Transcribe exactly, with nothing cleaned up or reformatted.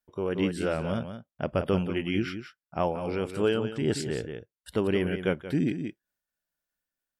руководить зама, а потом, глядишь, а он уже в твоем кресле, в то время как ты...